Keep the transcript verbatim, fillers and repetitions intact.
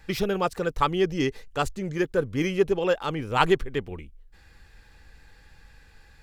অডিশনের মাঝখানে থামিয়ে দিয়ে কাস্টিং ডিরেক্টর বেরিয়ে যেতে বলায় আমি রাগে ফেটে পড়ি।